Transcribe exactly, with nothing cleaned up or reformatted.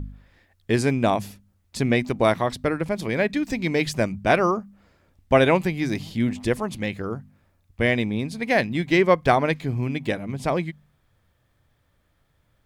is enough to make the Blackhawks better defensively. And I do think he makes them better, but I don't think he's a huge difference maker by any means. And again, you gave up Dominic Kahun to get him. It's not like you...